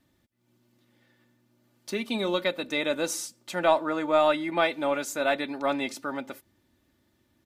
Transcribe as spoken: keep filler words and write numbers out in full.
Taking a look at the data, this turned out really well. You might notice that I didn't run the experiment the